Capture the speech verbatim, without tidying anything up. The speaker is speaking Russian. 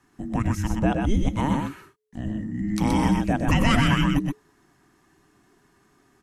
По несербаку, да? Так, говори.